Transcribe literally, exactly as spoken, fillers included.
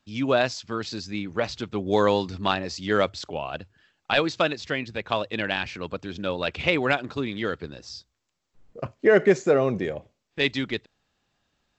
U S versus the rest of the world minus Europe squad. I always find it strange that they call it international, but there's no like, hey, we're not including Europe in this. Europe gets their own deal. They do get